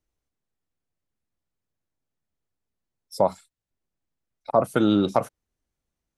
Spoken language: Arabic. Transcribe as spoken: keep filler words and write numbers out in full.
صح. حرف الحرف